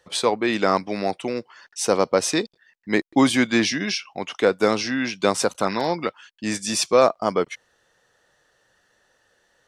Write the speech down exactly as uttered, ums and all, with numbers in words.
absorbé, il a un bon menton, ça va passer. Mais aux yeux des juges, en tout cas d'un juge d'un certain angle, ils se disent pas « Ah bah